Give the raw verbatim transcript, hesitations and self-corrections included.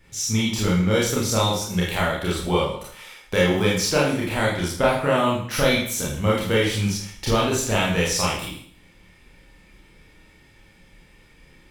need to immerse themselves in the character's world. They will then study the character's background, traits, and motivations to understand their psyche.